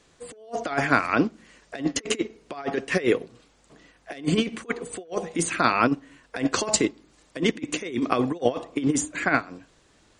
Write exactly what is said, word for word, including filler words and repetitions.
forth thy hand, and take it by the tail. And he put forth his hand, and caught it, and it became a rod in his hand.